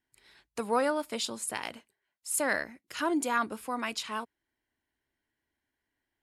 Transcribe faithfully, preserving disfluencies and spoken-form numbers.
The royal official said, "Sir, come down before my child